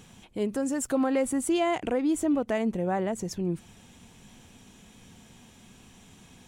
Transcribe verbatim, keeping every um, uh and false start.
Entonces, como les decía, revisen Votar entre balas, es un